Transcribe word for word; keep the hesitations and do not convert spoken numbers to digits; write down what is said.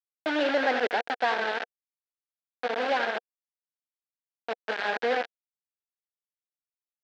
พรุ่งนี้เป็นวันหยุดราชการนะรู้หรือยังมาด้วย